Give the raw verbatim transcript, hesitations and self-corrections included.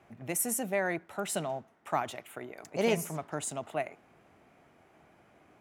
This is a very personal project for you. It, it came is. from a personal play.